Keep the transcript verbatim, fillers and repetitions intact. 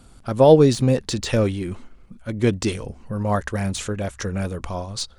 "I've always meant to tell you a good deal," remarked Ransford after another pause.